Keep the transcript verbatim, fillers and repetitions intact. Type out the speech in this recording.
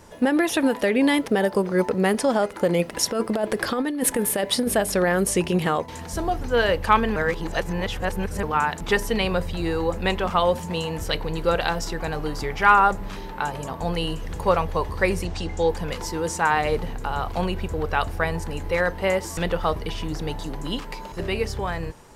Members from the thirty-ninth Medical Group Mental Health Clinic spoke about the common misconceptions that surround seeking help. Some of the common worries as an is a lot. Just to name a few, mental health means like when you go to us, you're going to lose your job. Uh, you know, only quote-unquote crazy people commit suicide. Uh, only people without friends need therapists. Mental health issues make you weak. The biggest one